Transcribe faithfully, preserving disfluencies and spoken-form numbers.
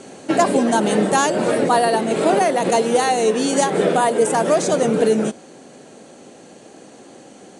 Fundamental para la mejora de la calidad de vida, para el desarrollo de emprendimiento.